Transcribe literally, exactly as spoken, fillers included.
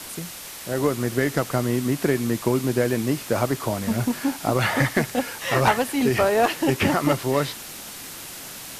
Ja gut, mit Weltcup kann ich mitreden, mit Goldmedaillen nicht, da habe ich keine. Ja. Aber, aber, aber Silber, ja. Ich, ich kann mir vorstellen,